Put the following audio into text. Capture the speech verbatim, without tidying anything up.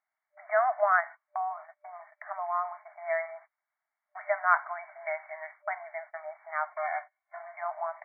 I don't want all of the things that come along with the dairy, which I'm not going to mention. There's plenty of information out there, and we don't want